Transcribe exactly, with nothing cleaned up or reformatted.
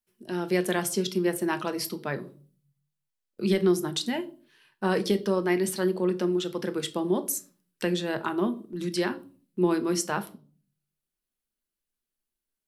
viac rastieš, tým viacej náklady stúpajú. Jednoznačne. Je to na jednej strane kvôli tomu, že potrebuješ pomoc. Takže áno, ľudia, môj, môj stav,